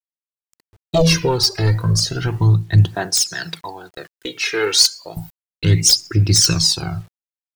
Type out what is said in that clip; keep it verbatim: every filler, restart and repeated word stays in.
Each was a considerable advancement over the features of its predecessor.